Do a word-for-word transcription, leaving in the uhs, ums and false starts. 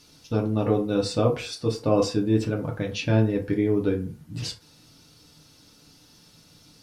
Международное сообщество стало свидетелем окончания периода деспотизма.